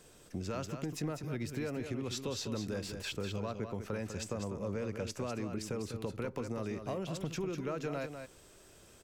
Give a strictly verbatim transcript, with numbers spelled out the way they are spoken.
zastupnicima. Registrirano ih je bilo sto sedamdeset, što je za ovakve konferencije stvarno velika stvar i u Briselu su to prepoznali. A ono što smo čuli od građana je